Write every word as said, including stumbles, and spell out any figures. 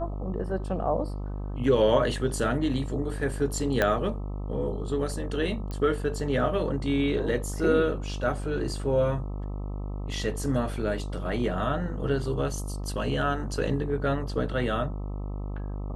Und ist es schon aus? Ja, ich würde sagen, die lief ungefähr vierzehn Jahre, oh, sowas in dem Dreh, zwölf, vierzehn Jahre. Und die Okay. letzte Staffel ist vor, ich schätze mal, vielleicht drei Jahren oder sowas, zwei Jahren zu Ende gegangen, zwei, drei Jahren.